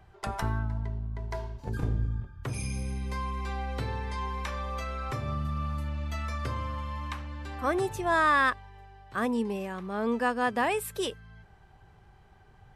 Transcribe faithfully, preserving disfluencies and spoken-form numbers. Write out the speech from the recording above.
こんにちは。アニメや漫画が大好き、